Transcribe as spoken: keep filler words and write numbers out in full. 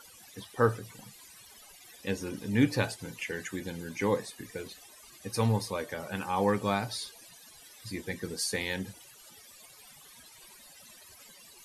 His perfect one. As a New Testament church, we then rejoice because it's almost like a, an hourglass. As you think of the sand